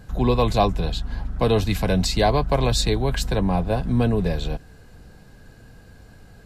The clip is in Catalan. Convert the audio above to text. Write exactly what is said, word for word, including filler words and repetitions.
color dels altres, però es diferenciava per la seua extremada menudesa.